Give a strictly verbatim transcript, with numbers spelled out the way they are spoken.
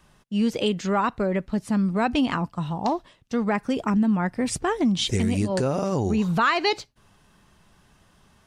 use a dropper to put some rubbing alcohol directly on the marker sponge. There and it you will go. Revive it.